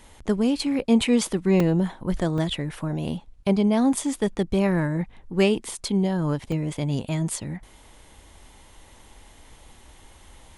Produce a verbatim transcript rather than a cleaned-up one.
The waiter enters the room with a letter for me and announces that the bearer waits to know if there is any answer.